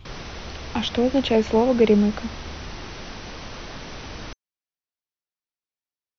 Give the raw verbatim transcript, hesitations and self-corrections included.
А что означает слово горемыка?